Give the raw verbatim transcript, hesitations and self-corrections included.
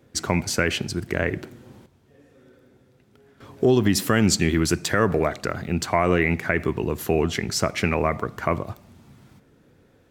his conversations with Gabe. All of his friends knew he was a terrible actor, entirely incapable of forging such an elaborate cover.